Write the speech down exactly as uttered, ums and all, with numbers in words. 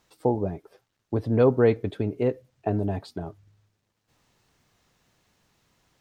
full length, with no break between it and the next note.